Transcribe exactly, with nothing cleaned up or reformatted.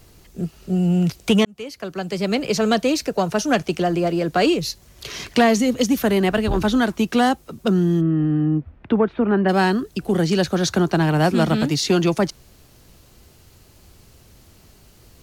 tinc entès que el plantejament és el mateix que quan fas un article al diari El País. Clar, és, és diferent, eh? Perquè quan fas un article um, tu pots tornar endavant i corregir les coses que no t'han agradat, mm-hmm. les repeticions. Jo ho faig